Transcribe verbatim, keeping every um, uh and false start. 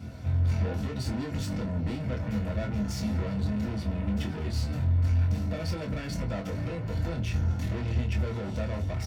O autor desse livro também vai comemorar vinte e cinco anos em dois mil e vinte e dois. Para celebrar esta data tão importante, hoje a gente vai voltar ao passado.